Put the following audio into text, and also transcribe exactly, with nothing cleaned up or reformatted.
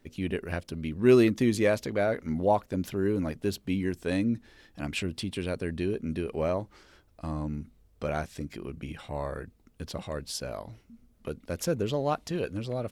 Like you'd have to be really enthusiastic about it and walk them through and like this be your thing. And I'm sure the teachers out there do it and do it well. Um, but I think it would be hard. It's a hard sell. But that said, there's a lot to it, and there's a lot of